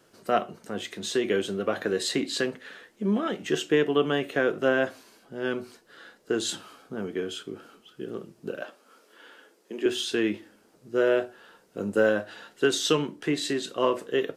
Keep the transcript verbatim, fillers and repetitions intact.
That, as you can see, goes in the back of this heatsink. You might just be able to make out there, um, there's, there we go, so, there. You can just see there and there. There's some pieces of it